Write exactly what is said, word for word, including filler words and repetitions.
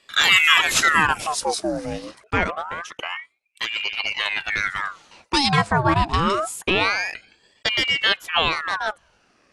But you know for what it is?